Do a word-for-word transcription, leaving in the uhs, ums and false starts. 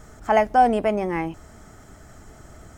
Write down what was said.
คาแรคเตอร์นี้เป็นยังไง